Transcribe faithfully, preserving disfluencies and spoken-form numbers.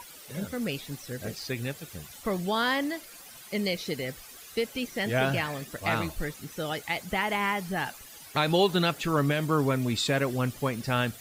yeah. information service. That's significant. For one initiative, fifty cents yeah. a gallon for wow. every person. So I, I, that adds up. I'm old enough to remember when we said at one point in time,